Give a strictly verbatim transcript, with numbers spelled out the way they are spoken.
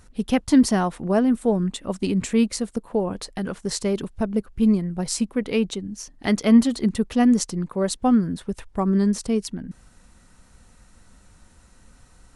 He kept himself well informed of the intrigues of the court and of the state of public opinion by secret agents, and entered into clandestine correspondence with prominent statesmen.